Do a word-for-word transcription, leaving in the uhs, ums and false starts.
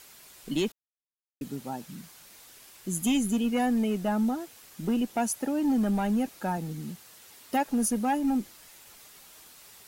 лет пребывания. Здесь деревянные дома были построены на манер каменных, так называемым